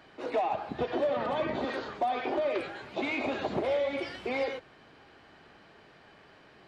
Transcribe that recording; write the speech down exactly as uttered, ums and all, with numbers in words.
God, declare righteous by faith. Jesus paid it